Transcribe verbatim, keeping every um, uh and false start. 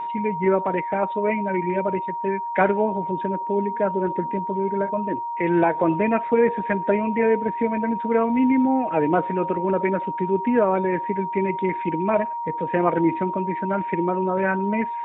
Chile lleva aparejada a su vez inhabilidad para ejercer cargos o funciones públicas durante el tiempo que dure la condena. La condena fue de sesenta y un días de presidio mentalmente superado mínimo, además se le otorgó una pena sustitutiva, vale decir, él tiene que firmar, esto se llama remisión condicional, firmar una vez al mes